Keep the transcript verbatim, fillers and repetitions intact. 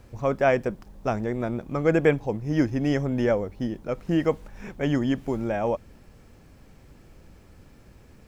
เข้าใจแต่หลังจากนั้นมันก็จะเป็นผมที่อยู่ที่นี่คนเดียวอะพี่แล้วพี่ก็ไปอยู่ญี่ปุ่นแล้วอะ